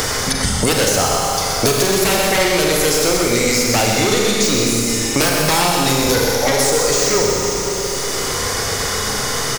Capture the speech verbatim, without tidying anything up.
With us are the two five-point manifesto released by U D P chief Matt Barninger also assured